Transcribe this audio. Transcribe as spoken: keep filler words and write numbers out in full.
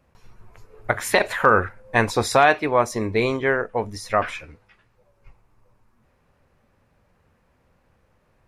Accept her, and society was in danger of disruption.